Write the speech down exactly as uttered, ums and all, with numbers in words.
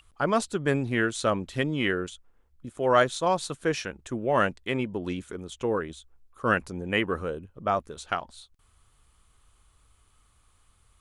I must have been here some ten years before I saw sufficient to warrant any belief in the stories current in the neighborhood about this house.